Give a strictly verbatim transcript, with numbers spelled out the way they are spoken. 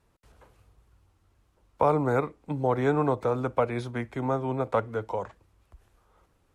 Palmer morí en un hotel de París víctima d'un atac de cor.